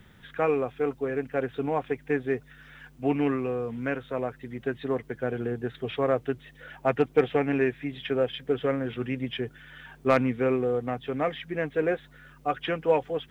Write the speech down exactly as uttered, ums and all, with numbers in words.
fiscal la fel coerent, care să nu afecteze bunul mers al activităților pe care le desfășoară atât, atât persoanele fizice, dar și persoanele juridice la nivel național și, bineînțeles, accentul a fost